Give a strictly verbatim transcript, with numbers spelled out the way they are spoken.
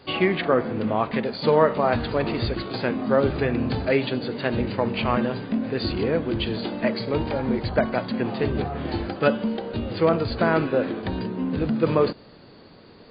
Huge growth in the market. It saw it by a twenty-six percent growth in agents attending from China this year, which is excellent, and we expect that to continue. But to understand that the, the most